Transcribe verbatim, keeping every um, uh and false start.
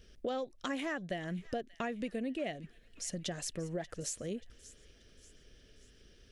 "Well, I had then, but I've begun again," said Jasper recklessly.